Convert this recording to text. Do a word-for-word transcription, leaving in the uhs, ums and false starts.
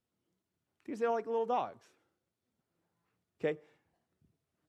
Because they're like little dogs. Okay?